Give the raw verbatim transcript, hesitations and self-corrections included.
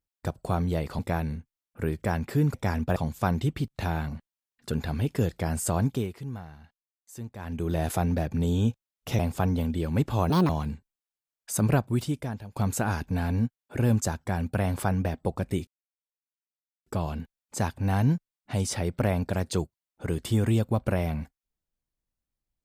กับความใหญ่ของกันหรือการขึ้นการไปของฟันที่ผิดทางจนทำให้เกิดการซ้อนเกยขึ้นมาซึ่งการดูแลฟันแบบนี้แค่ฟันอย่างเดียวไม่พอแน่นอนสำหรับวิธีการทำความสะอาดนั้นเริ่มจากการแปรงฟันแบบปกติก่อนจากนั้นให้ใช้แปรงกระจุกหรือที่เรียกว่าแปรง